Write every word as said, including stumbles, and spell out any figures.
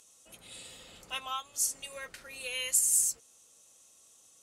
My mom's newer Prius.